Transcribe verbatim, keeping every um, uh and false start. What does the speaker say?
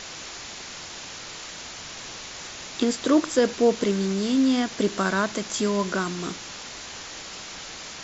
Инструкция по применению препарата Тиогамма.